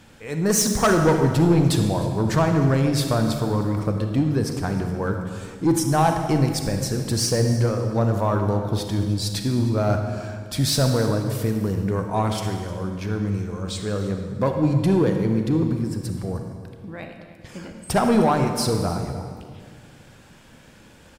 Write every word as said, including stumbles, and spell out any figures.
And this is part of what we're doing tomorrow. We're trying to raise funds for Rotary Club to do this kind of work. It's not inexpensive to send uh, one of our local students to uh, to somewhere like Finland or Austria or Germany or Australia, but we do it, and we do it because it's important. Right. It is. Tell me why it's so valuable.